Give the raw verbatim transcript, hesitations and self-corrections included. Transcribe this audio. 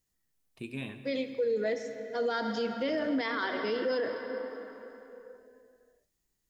ठीक है। बिल्कुल, बस अब आप जीत गए और मैं हार गई। और